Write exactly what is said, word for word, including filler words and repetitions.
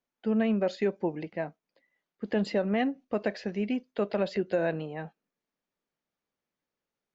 d'una inversió pública; potencialment pot accedir-hi tota la ciutadania.